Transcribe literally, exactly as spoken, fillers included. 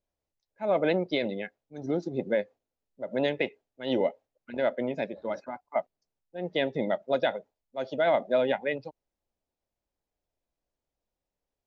ถ้าเราไปเล่นเกมอย่างเงี้ยมันจะรู้สึกผิดเว้ยแบบมันยังติดมาอยู่อ่ะมันจะแบบเป็นนิสัยติดตัวใช่ปะแบบเล่นเกมถึงแบบเราจากเราคิดว่าแบบเราอยากเล่นช่วง